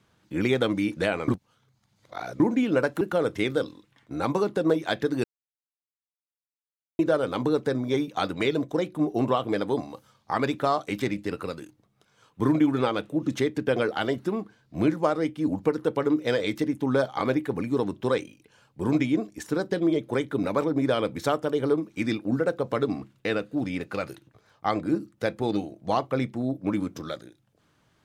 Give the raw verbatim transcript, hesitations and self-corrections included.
இளைய தம்பி தயானந்த். ருண்டியில் நடக்கிற்கான தேர்தல் நம்பகத்தன்மை அற்றது மீதான நம்பகத்தன்மையை அது மேலும் குறைக்கும் ஒன்றாகும் எனவும் அமெரிக்கா எச்சரித்திருக்கிறது. புருண்டியுடனான கூட்டு செயற்திட்டங்கள் அனைத்தும் மீள்பார்வைக்கு உட்படுத்தப்படும் என எச்சரித்துள்ள அமெரிக்க வெளியுறவுத்துறை, புருண்டியின் ஸ்திரத்தன்மையை குறைக்கும் நபர்கள் மீதான விசா தடைகளும் இதில் உள்ளடக்கப்படும் என கூறியிருக்கிறது. அங்கு தற்போது வாக்களிப்பு முடிவுற்றுள்ளது.